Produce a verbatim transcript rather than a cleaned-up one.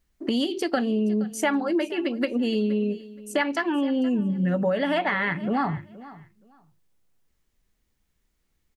tí, chứ còn xem mỗi mấy cái vịnh vịnh thì xem chắc nửa buổi là hết à, đúng không?